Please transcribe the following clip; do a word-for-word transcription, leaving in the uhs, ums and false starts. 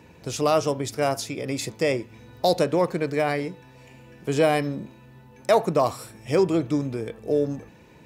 de salarisadministratie en I C T altijd door kunnen draaien. We zijn elke dag heel drukdoende om